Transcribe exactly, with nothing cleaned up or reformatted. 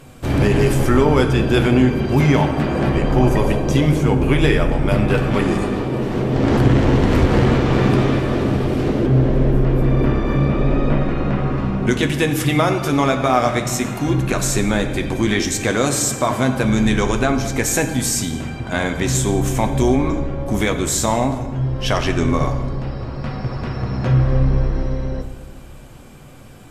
Mais les flots étaient devenus bouillants. Les pauvres victimes furent brûlées avant même d'être noyées. Le capitaine Freeman, tenant la barre avec ses coudes, car ses mains étaient brûlées jusqu'à l'os, parvint à mener le Rodam jusqu'à Sainte-Lucie, un vaisseau fantôme, couvert de cendres, chargé de morts.